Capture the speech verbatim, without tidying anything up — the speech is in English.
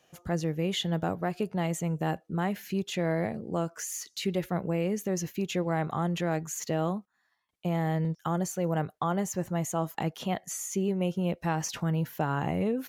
preservation, about recognizing that my future looks two different ways. There's a future where I'm on drugs still. And honestly, when I'm honest with myself, I can't see making it past twenty-five.